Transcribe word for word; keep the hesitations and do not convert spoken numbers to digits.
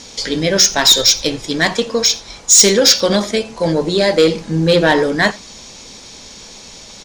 Los primeros pasos enzimáticos se los conoce como vía del mevalonate.